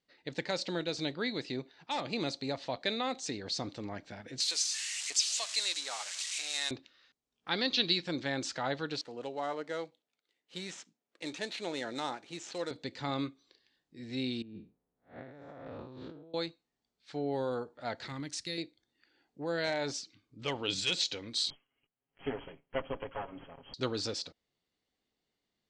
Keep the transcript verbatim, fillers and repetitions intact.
If the customer doesn't agree with you, oh, he must be a fucking Nazi or something like that. It's just, it's fucking idiotic. And I mentioned Ethan Van Sciver just a little while ago. He's, intentionally or not, he's sort of become the boy for uh, Comicsgate, whereas the Resistance, seriously, that's what they call themselves, the Resistance.